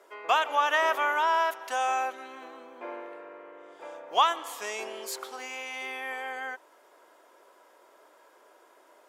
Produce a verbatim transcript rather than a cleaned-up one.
But whatever I've done, one thing's clear.